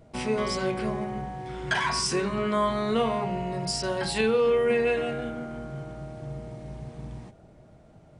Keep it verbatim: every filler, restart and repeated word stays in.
Feels like home, sitting all alone inside your room.